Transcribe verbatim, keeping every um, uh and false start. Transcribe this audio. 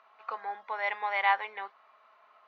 como un poder moderado y neutral.